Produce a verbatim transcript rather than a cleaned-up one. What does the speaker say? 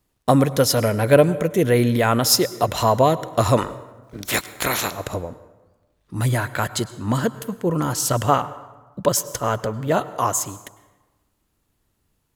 अमृतसरनगरं प्रति रैल्यानस्य अभावात् अहं व्यग्रः अभवम्। मया काचित् महत्त्वपूर्णा सभा उपस्थातव्या आसीत्।